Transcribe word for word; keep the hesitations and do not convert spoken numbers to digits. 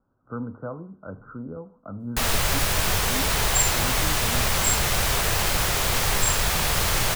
Vermicelli, a trio, a musical.